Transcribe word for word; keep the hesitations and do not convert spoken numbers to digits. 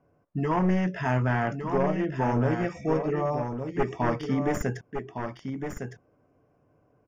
نام پروردگار والای خود را به پاکی بستایید.